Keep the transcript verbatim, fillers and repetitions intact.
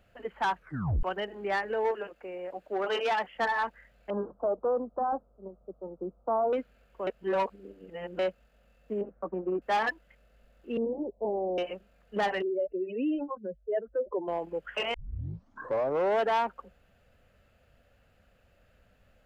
desafío, poner en diálogo lo que ocurría ya en los setenta, en el setenta y seis, con los niveles cívico-militar y eh, la realidad que vivimos, ¿no es cierto?, como mujeres, jugadoras,